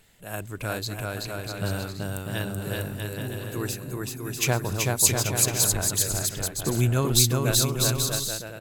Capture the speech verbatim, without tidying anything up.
advertising, advertising, um, and, and, and, and there was there was Chapel Hill, Chapel Hill, six packs, but we know we know that.